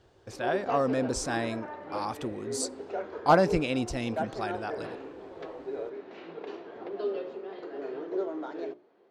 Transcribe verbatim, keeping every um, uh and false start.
Yesterday, I remember saying afterwards, I don't think any team can play to that level.